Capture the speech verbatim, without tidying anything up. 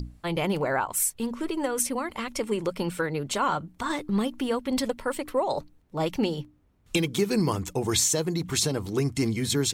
find anywhere else, including those who aren't actively looking for a new job, but might be open to the perfect role, like me. In a given month, over seventy percent of LinkedIn users